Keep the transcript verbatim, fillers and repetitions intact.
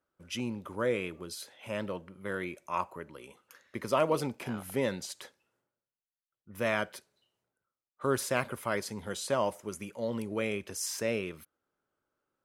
Jean Grey was handled very awkwardly, because I wasn't convinced yeah. that her sacrificing herself was the only way to save